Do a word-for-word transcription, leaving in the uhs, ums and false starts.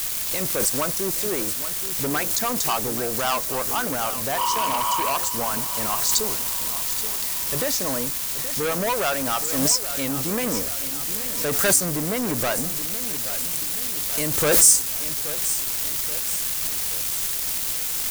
inputs one through three, the mic tone toggle will route or unroute that channel to aux one and aux two. Additionally, there are more routing options in the menu. By pressing the menu button, inputs,